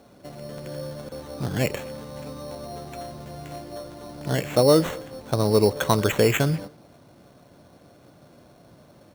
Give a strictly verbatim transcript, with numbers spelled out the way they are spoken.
Alright. Alright, fellas. Having a little conversation.